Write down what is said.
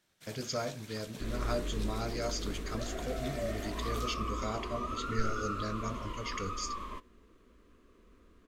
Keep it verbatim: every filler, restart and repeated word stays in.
Beide Seiten werden innerhalb Somalias durch Kampfgruppen und militärischen Beratern aus mehreren Ländern unterstützt.